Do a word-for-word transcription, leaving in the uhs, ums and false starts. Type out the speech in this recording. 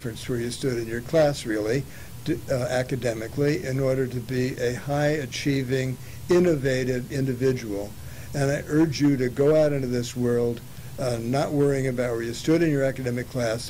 difference where you stood in your class, really, to, uh, academically, in order to be a high-achieving, innovative individual. And I urge you to go out into this world uh, not worrying about where you stood in your academic class,